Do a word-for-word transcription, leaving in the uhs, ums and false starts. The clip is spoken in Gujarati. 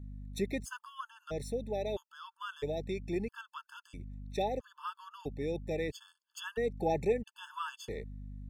ચિકિત્સકો અને નર્સો દ્વારા ઉપયોગમાં લેવાતી ક્લિનિકલ પદ્ધતિ ચાર વિભાગોનો ઉપયોગ કરે છે, જેને ક્વાડ્રન્ટ કહેવાય છે.